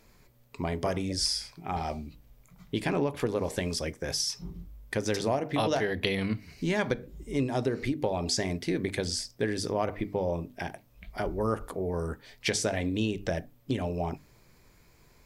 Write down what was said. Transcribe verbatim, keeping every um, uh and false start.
my buddies. Um, you kind of look for little things like this because there's a lot of people up that your game. Yeah, but in other people, I'm saying too, because there's a lot of people at, at work or just that I meet that, you know, want